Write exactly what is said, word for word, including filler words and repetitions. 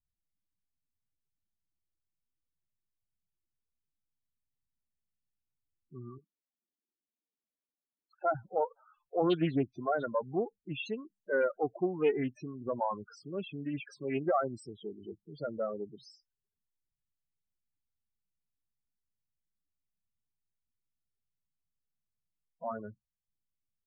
Hı hı. Heh, o onu diyecektim. Aynen bak. Bu işin, eee, okul ve eğitim zamanı kısmı. Şimdi iş kısmına gelince aynısını söyleyecektim. Sen devam edebilirsin. Aynen.